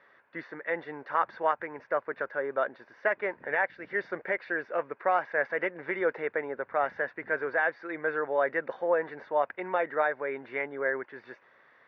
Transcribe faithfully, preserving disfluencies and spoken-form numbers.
do some engine top swapping and stuff, which I'll tell you about in just a second. And actually, here's some pictures of the process. I didn't videotape any of the process because it was absolutely miserable. I did the whole engine swap in my driveway in January, which is just